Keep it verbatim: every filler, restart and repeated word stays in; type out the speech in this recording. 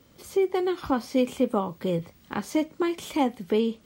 Sydd yn achosi llifogydd a sut mae lleddfu